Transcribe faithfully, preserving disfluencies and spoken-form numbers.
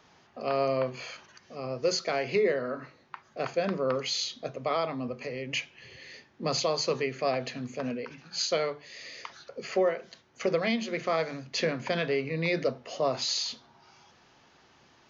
of uh, this guy here, f inverse, at the bottom of the page, must also be five to infinity. So for it, for the range to be five to infinity, you need the plus